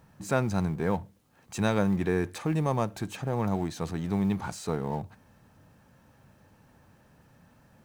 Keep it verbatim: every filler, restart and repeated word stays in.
일산 사는데요. 지나가는 길에 천리마마트 촬영을 하고 있어서 이동희님 봤어요.